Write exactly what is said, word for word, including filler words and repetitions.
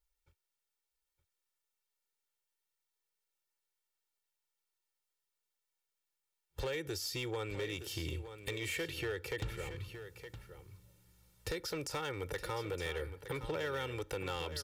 Play the C one MIDI key, and you should hear a kick drum. Take some time with the combinator and play around with the knobs